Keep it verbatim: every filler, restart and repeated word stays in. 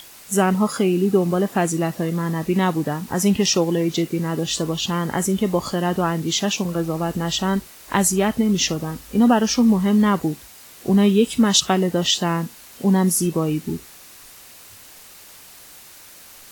زنها خیلی دنبال فضیلت‌های معنوی نبودن، از اینکه شغلای جدی نداشته باشن، از اینکه با خرد و اندیشه‌شون قضاوت نشن، اذیت نمی‌شدن. اینا براشون مهم نبود. اونا یک مشغله داشتن، اونم زیبایی بود.